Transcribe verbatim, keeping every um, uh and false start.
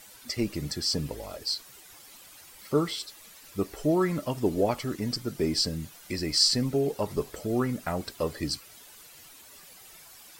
taken to symbolize. First, the pouring of the water into the basin is a symbol of the pouring out of his